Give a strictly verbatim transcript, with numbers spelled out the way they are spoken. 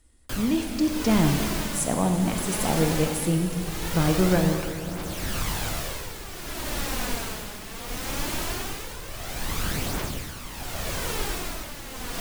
Lifted down, so unnecessarily it seemed, by the road.